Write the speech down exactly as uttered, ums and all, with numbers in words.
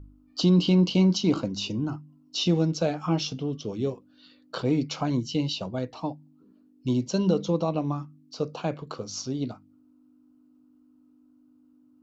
今天天气很晴朗，气温在二十度左右，可以穿一件小外套。你真的做到了吗？这太不可思议了。